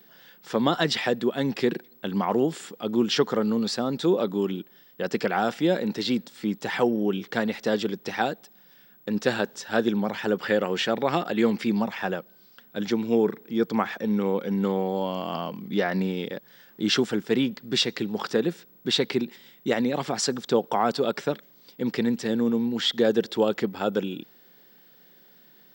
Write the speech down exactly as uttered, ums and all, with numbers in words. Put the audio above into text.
فما أجحد وأنكر المعروف، أقول شكرا نونو سانتو، أقول يعطيك العافية، أنت جيت في تحول كان يحتاجه الاتحاد، انتهت هذه المرحلة بخيرها وشرها، اليوم في مرحلة الجمهور يطمح إنه إنه يعني يشوف الفريق بشكل مختلف، بشكل يعني رفع سقف توقعاته أكثر. يمكن أنت يا نونو مش قادر تواكب هذا